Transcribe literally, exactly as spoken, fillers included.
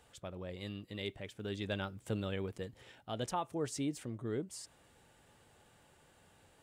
by the way, in, in Apex, for those of you that are not familiar with it. Uh, the top four seeds from groups